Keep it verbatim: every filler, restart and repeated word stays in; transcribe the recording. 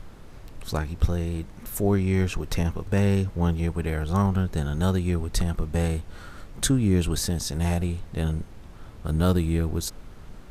It's like he played four years with Tampa Bay, one year with Arizona, then another year with Tampa Bay, two years with Cincinnati, then another year with